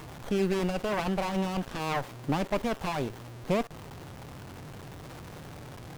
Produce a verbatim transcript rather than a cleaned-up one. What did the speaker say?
ทีวีในไต้หวันรายงานข่าวในประเทศไทยเท็จ